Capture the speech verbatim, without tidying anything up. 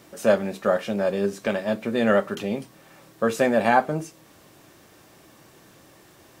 seven instruction that is going to enter the interrupt routine. First thing that happens,